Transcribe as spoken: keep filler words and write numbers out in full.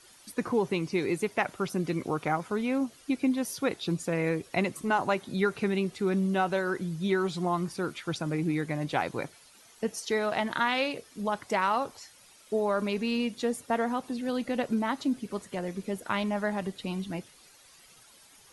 the cool thing too is if that person didn't work out for you, you can just switch and say, and it's not like you're committing to another years long search for somebody who you're going to jive with. It's true. And I lucked out, or maybe just BetterHelp is really good at matching people together because I never had to change my